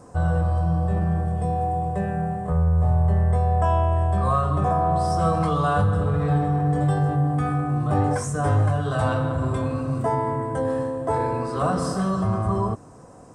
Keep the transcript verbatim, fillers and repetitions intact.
xa là vùng từng gió sương